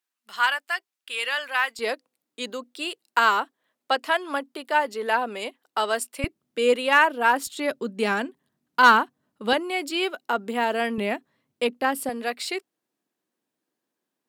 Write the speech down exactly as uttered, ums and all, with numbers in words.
भारतक केरल राज्यक इदुक्की आ पथनमथिट्टा जिलामे अवस्थित पेरियार राष्ट्रीय उद्यान आ वन्यजीव अभयारण्य एकटा संरक्षित